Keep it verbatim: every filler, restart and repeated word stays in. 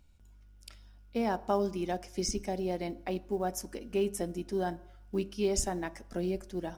Ea Paul Dirac fisikariaren aipu batzuk gehitzen ditudan Wikiesanak proiektura.